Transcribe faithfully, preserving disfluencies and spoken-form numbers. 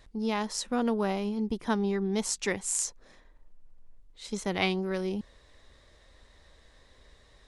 Yes, run away and become your mistress, she said angrily.